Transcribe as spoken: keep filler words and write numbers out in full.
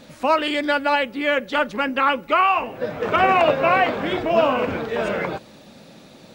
Folly in the night, dear judgment now. Go! Go, my people!